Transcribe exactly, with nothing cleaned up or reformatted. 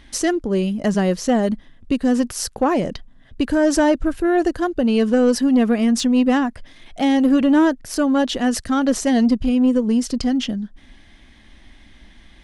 Simply, as I have said, because it's quiet, because I prefer the company of those who never answer me back, and who do not so much as condescend to pay me the least attention.